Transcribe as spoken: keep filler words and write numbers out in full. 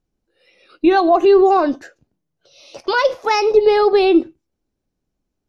Yeah, what do you want? My friend moving.